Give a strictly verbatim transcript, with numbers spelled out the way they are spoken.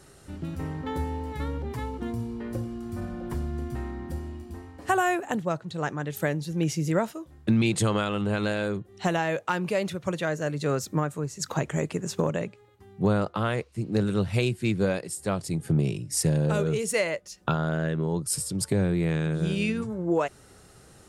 Hello and welcome to Like-Minded Friends with me, Susie Ruffle. And me, Tom Allen. Hello. Hello. I'm going to apologise early doors. My voice is quite croaky this morning. Well, I think the little hay fever is starting for me, so... Oh, is it? I'm all systems go, yeah. You wait.